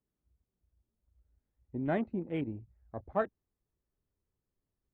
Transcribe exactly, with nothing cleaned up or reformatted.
In nineteen eighty, a part